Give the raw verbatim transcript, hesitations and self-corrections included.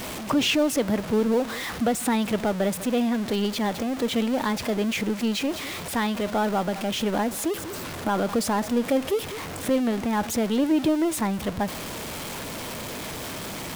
खुशियों से भरपूर हो, बस साईं कृपा बरसती रहे, हम तो यही चाहते हैं। तो चलिए आज का दिन शुरू कीजिए साईं कृपा और बाबा के आशीर्वाद से, बाबा को साथ लेकर के। फिर मिलते हैं आपसे अगली वीडियो में। साईं कृपा।